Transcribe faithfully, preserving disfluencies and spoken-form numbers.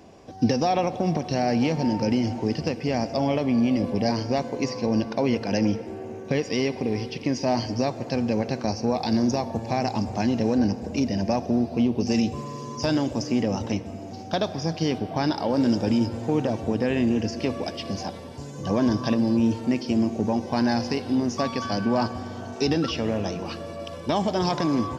Da zarar kun fita gefen gari ku yi ta tafiya tsawon rabin yini guda za ku iske wani ƙauye ƙarami. Kai tsaye ku dauki cikinsa za ku tar da wata kasuwa, a nan za ku fara amfani da wannan kuɗi da na baku ku yi guzuri, sannan ku sayi dawakai. Kada ku sake ku kwana a wannan gari ko da ko dare ne da suke ku a cikinsa. Da wannan kalmomi nake muku ban kwana sai in mun sake saduwa idan da shauran rayuwa. Don faɗin hakan